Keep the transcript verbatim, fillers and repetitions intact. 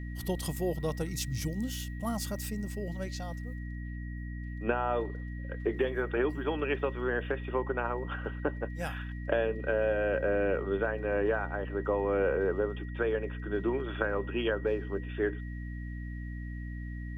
Tot gevolg dat er iets bijzonders plaats gaat vinden volgende week zaterdag? Nou, ik denk dat het heel bijzonder is dat we weer een festival kunnen houden. Ja. En uh, uh, we zijn uh, ja, eigenlijk al... Uh, we hebben natuurlijk twee jaar niks kunnen doen. Dus we zijn al drie jaar bezig met die veertig